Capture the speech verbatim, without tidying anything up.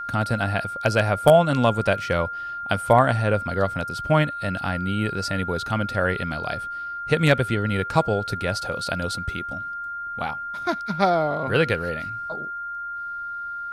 content I have, as I have fallen in love with that show. I'm far ahead of my girlfriend at this point, and I need the Sandy Boys commentary in my life. Hit me up if you ever need a couple to guest host. I know some people. Wow. Really good rating.